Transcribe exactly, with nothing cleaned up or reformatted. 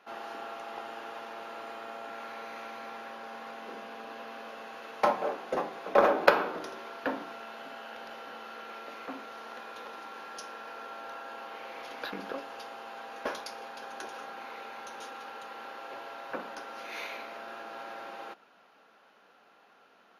감도.